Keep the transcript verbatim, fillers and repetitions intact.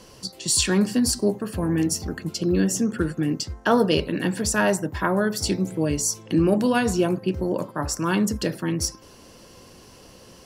to strengthen school performance through continuous improvement, elevate and emphasize the power of student voice, and mobilize young people across lines of difference